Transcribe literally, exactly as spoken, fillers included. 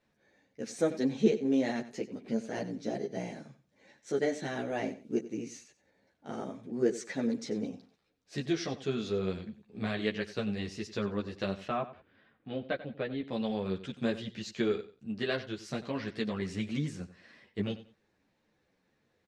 If something hit me, I'd take my pencil out and jot it down. So that's how I write with these uh, words coming to me. Ces deux chanteuses, euh, Mahalia Jackson et Sister Rosetta Tharpe, m'ont accompagné pendant euh, toute ma vie, puisque dès l'âge de cinq ans, j'étais dans les églises et mon